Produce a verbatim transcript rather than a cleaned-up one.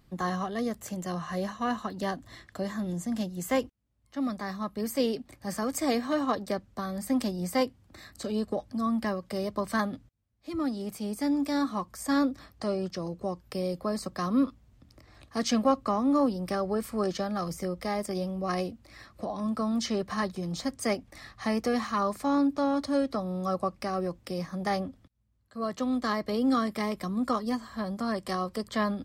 大學呢日前就喺開學日舉行升旗儀式。中文大學表示，首次喺開學日辦升旗儀式，屬於國安教育嘅一部分，希望以此增加學生對祖國嘅歸屬感。全國港澳研究會副會長劉兆佳就認為，國安公署派員出席係對校方多推動愛國教育嘅肯定。佢話中大俾外界感覺一向都係較激進，